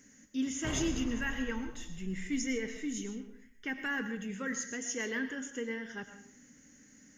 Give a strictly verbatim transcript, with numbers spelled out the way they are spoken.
Il s'agit d'une variante d'une fusée à fusion capable du vol spatial interstellaire rapide.